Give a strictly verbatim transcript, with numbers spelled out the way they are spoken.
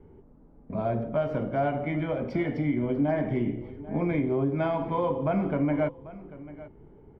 भाजपा सरकार की जो अच्छी अच्छी योजनाएं थी उन योजनाओं को बंद करने का बंद करने का